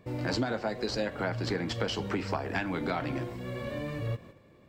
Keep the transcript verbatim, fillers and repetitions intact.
As a matter of fact, this aircraft is getting special pre-flight, and we're guarding it.